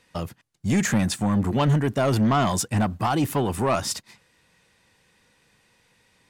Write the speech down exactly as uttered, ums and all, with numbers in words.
of. You transformed one hundred thousand miles and a body full of rust